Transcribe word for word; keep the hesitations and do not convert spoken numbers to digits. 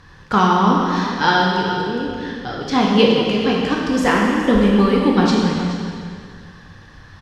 có uh, những uh, trải nghiệm những cái khoảnh khắc thư giãn đầu ngày mới của Báo Trẻ Mạch.